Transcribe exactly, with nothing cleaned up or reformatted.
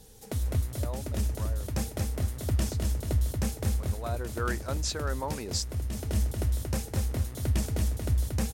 Elm and briar with the latter very unceremonious.